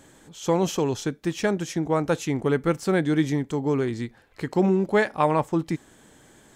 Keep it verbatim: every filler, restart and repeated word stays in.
Sono solo settecentocinquantacinque le persone di origini togolesi, che comunque ha una foltissima